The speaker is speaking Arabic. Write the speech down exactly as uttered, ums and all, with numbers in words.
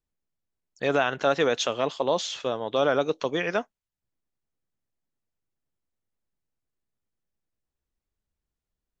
ايه ده؟ يعني انت دلوقتي بقيت شغال خلاص في موضوع العلاج الطبيعي ده؟